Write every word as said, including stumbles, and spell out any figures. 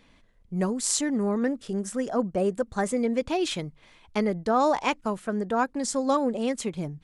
No Sir Norman Kingsley obeyed the pleasant invitation, and a dull echo from the darkness alone answered him,